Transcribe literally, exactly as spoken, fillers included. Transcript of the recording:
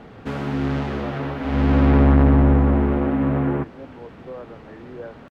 Medidas